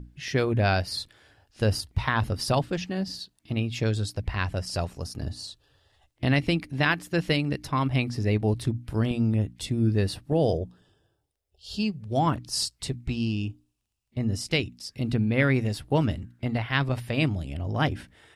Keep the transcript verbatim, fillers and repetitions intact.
showed us this path of selfishness, and he shows us the path of selflessness. And I think that's the thing that Tom Hanks is able to bring to this role. He wants to be in the States and to marry this woman and to have a family and a life.